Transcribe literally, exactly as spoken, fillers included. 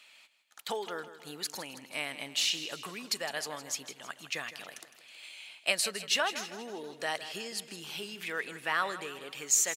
told her he was clean, and, and she agreed to that as long as he did not ejaculate. And so the judge ruled that his behavior invalidated his